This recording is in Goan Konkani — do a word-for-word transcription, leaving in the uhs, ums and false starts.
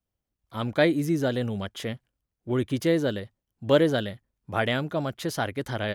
आमकांय इझी जालें न्हूं मातशें, वळखीचेंय जालें, बरें जालें, भाडें आमकां मातशें सारकें थारायात.